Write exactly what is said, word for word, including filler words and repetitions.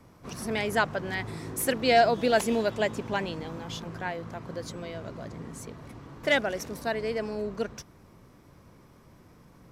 Što sam ja iz zapadne Srbije, obilazim uvek leti planine u našem kraju, tako da ćemo i ove godine sigurno. Trebali smo u stvari da idemo u Grčku.